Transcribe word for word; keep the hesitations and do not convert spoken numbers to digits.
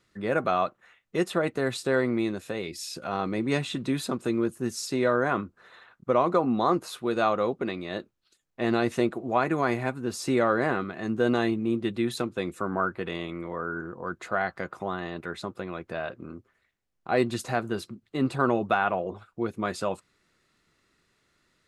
forget about, it's right there staring me in the face. Uh, maybe I should do something with this C R M, but I'll go months without opening it. And I think, why do I have the C R M? And then I need to do something for marketing or or track a client or something like that. And I just have this internal battle with myself.